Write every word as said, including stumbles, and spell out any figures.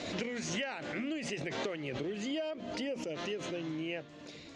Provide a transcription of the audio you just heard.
друзья. Ну, естественно, кто не друзья, те, соответственно, не